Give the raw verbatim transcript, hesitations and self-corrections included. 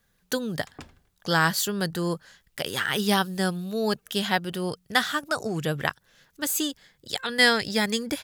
ꯇꯨꯡꯗ ꯀ꯭ꯂꯥꯁꯔꯨꯝ ꯑꯗꯨ ꯀꯌꯥ ꯌꯥꯝꯅ ꯃꯣꯠꯀꯦ ꯍꯥꯏꯕꯗꯨ ꯅꯍꯥꯛꯅ ꯎꯔꯕ꯭ꯔꯥ? ꯃꯁꯤ ꯌꯥꯝꯅ ꯌꯥꯅꯤꯡꯗꯦ꯫